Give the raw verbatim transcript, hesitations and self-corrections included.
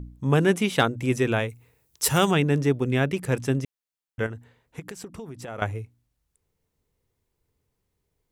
मन जी शांतीअ जे लाइ छह महीननि जे बुनियादी ख़र्चनि जी करणु हिकु सुठो वीचारु आहे।